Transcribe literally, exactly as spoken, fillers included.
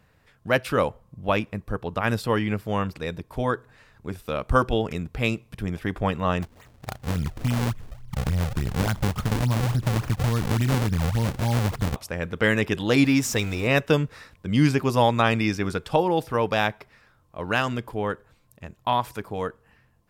Retro white and purple dinosaur uniforms. They had the court with uh, purple in the paint between the three-point line. They had the Bare Naked Ladies sing the anthem. The music was all nineties. It was a total throwback around the court and off the court.